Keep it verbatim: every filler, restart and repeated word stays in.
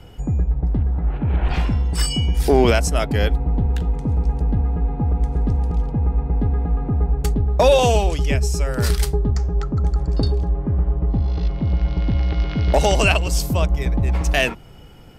Ooh, that's not good. Oh, yes, sir. Oh, that was fucking intense.